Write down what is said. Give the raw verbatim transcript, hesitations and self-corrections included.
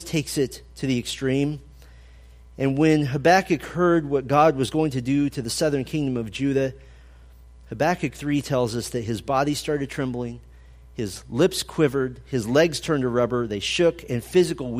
takes it to the extreme. And when Habakkuk heard what God was going to do to the southern kingdom of Judah, Habakkuk three tells us that his body started trembling, his lips quivered, his legs turned to rubber, they shook, and physical